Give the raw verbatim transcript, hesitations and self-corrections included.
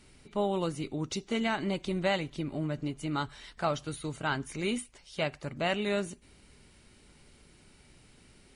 po ulozi učitelja nekim velikim umetnicima kao što su Franz Liszt, Hector Berlioz,